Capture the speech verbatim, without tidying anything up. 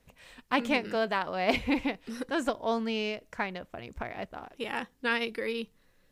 I can't mm-hmm. go that way. That was the only kind of funny part, I thought. Yeah, no, I agree.